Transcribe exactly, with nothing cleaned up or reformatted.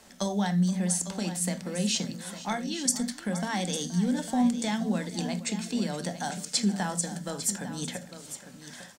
zero point zero one meter split separation are used to provide a uniform downward electric field of two thousand volts per meter.